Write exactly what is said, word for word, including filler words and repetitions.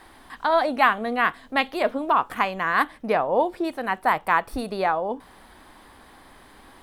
เอออีกอย่างนึงอะแม็กกี้อย่าเพิ่งบอกใครนะเดี๋ยวพี่จะนัดแจกการ์ดทีเดียว